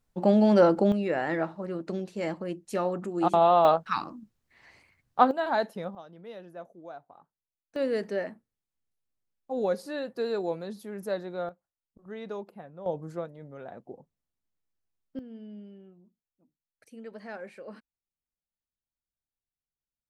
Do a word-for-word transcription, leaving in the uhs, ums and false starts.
公共的公园，然后就冬天会浇筑一些哦草。啊，那还挺好，你们也是在户外滑。对对对。我是对对，我们就是在这个 Rideau Canal，我不知道你有没有来过。嗯，听着不太耳熟。